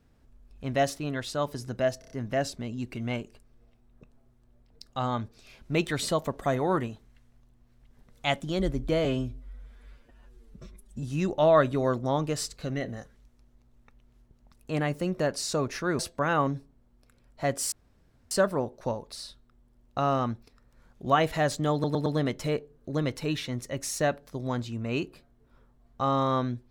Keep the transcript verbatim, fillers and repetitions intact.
Investing in yourself is the best investment you can make. Um, make yourself a priority. At the end of the day, you are your longest commitment. And I think that's so true. Les Brown had s- several quotes. Um, life has no limita- limitations except the ones you make. Um,